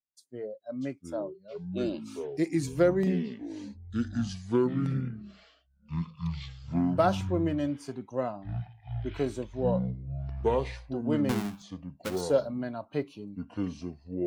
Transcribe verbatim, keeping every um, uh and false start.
a M G T O, yeah. Mm. It is very, it is very, bash women into the ground because of what bash the women into the ground certain men are picking because of what.